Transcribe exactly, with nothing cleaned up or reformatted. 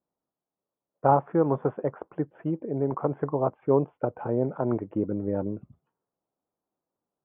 Dafür muss es explizit in den Konfigurationsdateien angegeben werden.